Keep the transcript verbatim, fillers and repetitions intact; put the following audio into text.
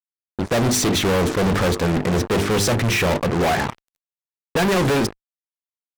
the seventy-six-year-old former president in his bid for a second shot at the White House. Danielle Vince